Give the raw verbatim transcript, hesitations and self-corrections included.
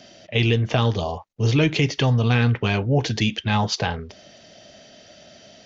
Eilin Thaldar was located on the land where Waterdeep now stands.